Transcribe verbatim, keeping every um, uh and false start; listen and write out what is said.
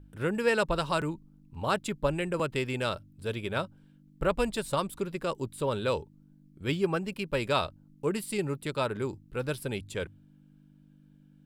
రెండువేల పదహారు మార్చి పన్నెండవ తేదీన జరిగిన ప్రపంచ సాంస్కృతిక ఉత్సవంలో వెయ్యి మందికి పైగా ఒడిస్సీ నృత్యకారులు ప్రదర్శన ఇచ్చారు.